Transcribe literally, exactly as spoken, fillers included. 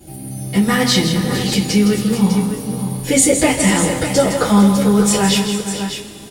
Imagine what you could do with more. Visit betterhelp.com forward slash